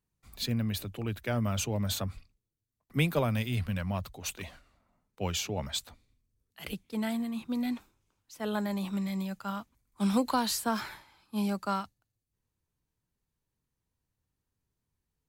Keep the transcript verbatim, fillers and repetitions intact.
sinne, mistä tulit käymään Suomessa. Minkälainen ihminen matkusti pois Suomesta? Rikkinäinen ihminen. Sellainen ihminen, joka on hukassa ja joka